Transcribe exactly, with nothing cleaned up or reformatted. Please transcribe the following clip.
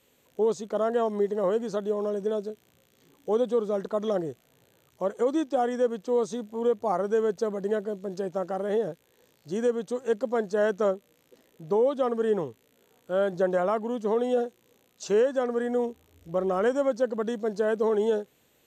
वो असीं करांगे। मीटिंग होएगी साडी आउण वाले दिनां 'च, ਉਹਦੇ 'ਚੋਂ रिजल्ट ਕੱਢ ਲਾਂਗੇ। और ਉਹਦੀ ਤਿਆਰੀ ਦੇ ਵਿੱਚੋਂ ਅਸੀਂ पूरे भारत ਦੇ ਵਿੱਚ ਵੱਡੀਆਂ ਪੰਚਾਇਤਾਂ ਕਰ ਰਹੇ ਹਾਂ, ਜਿਹਦੇ ਵਿੱਚੋਂ ਇੱਕ ਪੰਚਾਇਤ दो जनवरी ਨੂੰ ਜੰਡਿਆਲਾ ਗੁਰੂ 'ਚ ਹੋਣੀ ਹੈ, छे जनवरी ਨੂੰ ਬਰਨਾਲੇ ਦੇ ਵਿੱਚ ਇੱਕ ਵੱਡੀ ਪੰਚਾਇਤ ਹੋਣੀ ਹੈ।